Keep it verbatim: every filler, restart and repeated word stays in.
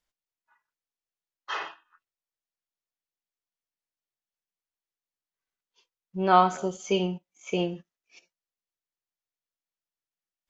Nossa, sim, sim.